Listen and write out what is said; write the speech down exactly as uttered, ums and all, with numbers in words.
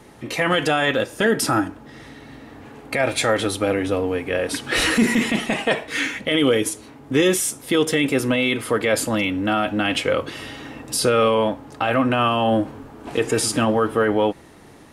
And camera died a third time. Gotta charge those batteries all the way, guys. Anyways, this fuel tank is made for gasoline, not nitro. So I don't know if this is gonna work very well.